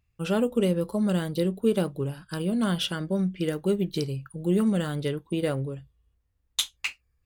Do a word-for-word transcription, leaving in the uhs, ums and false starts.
Omwojo arikureebeka omu rangi erikwiragura ariyo nashamba omupiira gw'ebigyere oguri omu rangi erikwiragura.